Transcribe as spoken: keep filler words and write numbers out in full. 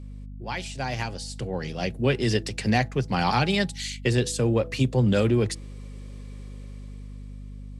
Why should I have a story? Like, what is it, to connect with my audience? Is it so what people know to expect?